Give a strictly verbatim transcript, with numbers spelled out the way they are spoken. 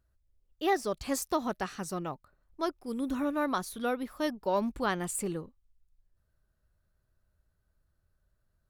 এয়া যথেষ্ট হতাশাজনক। মই কোনো ধৰণৰ মাচুলৰ বিষয়ে গম পোৱা নাছিলোঁ।